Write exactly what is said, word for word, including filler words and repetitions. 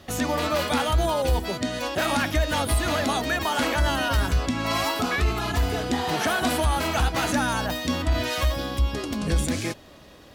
Segura o meu pernambuco, é o Reinaldo Silva e Valmir Maracanã. Puxando fora pra rapaziada. Eu sei que